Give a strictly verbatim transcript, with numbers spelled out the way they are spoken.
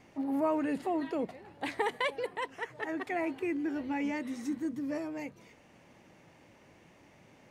Gewoon een foto. En kleinkinderen, maar ja, die zitten er ver weg.